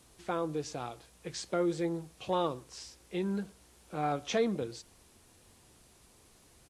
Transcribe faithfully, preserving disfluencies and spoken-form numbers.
found this out, exposing plants in uh, chambers.